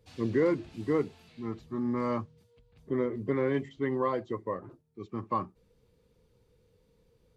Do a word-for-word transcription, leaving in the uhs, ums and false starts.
I'm good. I'm good. It's been uh, been a, been an interesting ride so far. It's been fun.